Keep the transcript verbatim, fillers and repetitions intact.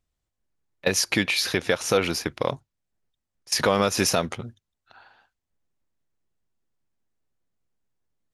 Est-ce que tu serais faire ça? Je sais pas. C'est quand même assez simple.